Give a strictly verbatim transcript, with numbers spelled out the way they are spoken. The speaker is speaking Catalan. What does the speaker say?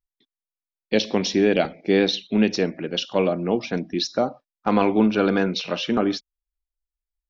Es considera que és un exemple d'escola noucentista amb alguns elements racionalistes.